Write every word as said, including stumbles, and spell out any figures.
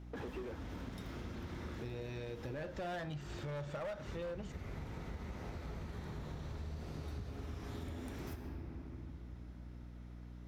كده ثلاثة يعني في في أوقات في نص